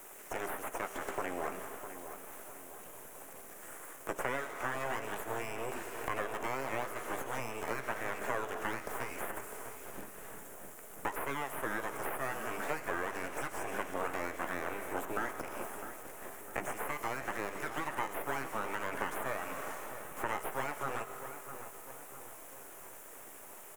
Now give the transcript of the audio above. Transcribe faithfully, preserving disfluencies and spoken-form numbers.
Genesis chapter twenty-one. The prayer grew and was weaned, and on the day Isaac was weaned, Abraham held a great feast. But Sarah said that the son whom Hagar, the Egyptian, had borne to Abraham was naked. And she said to Abraham, get rid of that slave woman and her son, for that slave woman